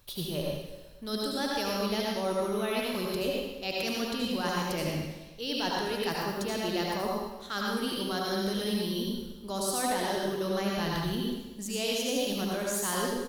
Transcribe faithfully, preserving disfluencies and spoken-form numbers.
কিহে নতুবা তেওঁবিলাক বৰবৰুৱাৰে সৈতে একেমতি হোৱাহেঁতেন এই বাতৰি কাকতীয়াবিলাকক সাঙুৰি উমানন্দলৈ নি গছৰ ডালত ওলমাই বান্ধি জীয়াই জীয়াই সিহঁতৰ ছাল